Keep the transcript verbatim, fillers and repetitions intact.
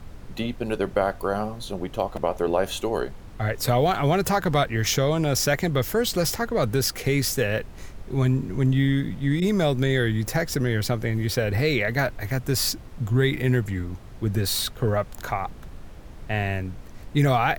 deep into their backgrounds and we talk about their life story. All right, so I want I want to talk about your show in a second, but first let's talk about this case that when when you, you emailed me or you texted me or something and you said, hey, I got I got this great interview with this corrupt cop. And, you know, I